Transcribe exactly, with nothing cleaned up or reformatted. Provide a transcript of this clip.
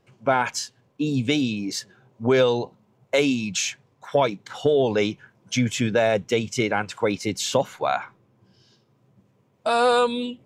that E Vs will age quite poorly due to their dated, antiquated software? Um,